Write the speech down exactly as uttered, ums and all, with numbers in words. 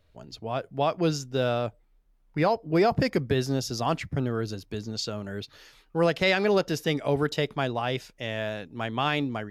ones. What what was the we all we all pick a business as entrepreneurs, as business owners. We're like, hey, I'm gonna let this thing overtake my life and my mind, my